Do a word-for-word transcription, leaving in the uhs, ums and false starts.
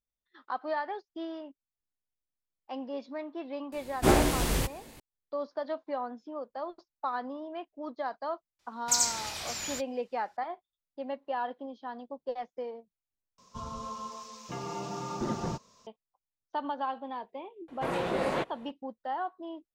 आपको याद है उसकी एंगेजमेंट की रिंग गिर जाती है पानी में, तो उसका जो फियांसी होता है उस पानी में कूद जाता है। हाँ, और उसकी रिंग लेके आता है कि मैं प्यार की निशानी को कैसे। सब मजाक बनाते हैं बट वो तब भी कूदता है अपनी